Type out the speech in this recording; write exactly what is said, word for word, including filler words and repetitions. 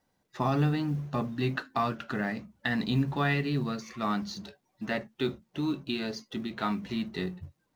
Following public outcry, an inquiry was launched that took two years to be completed.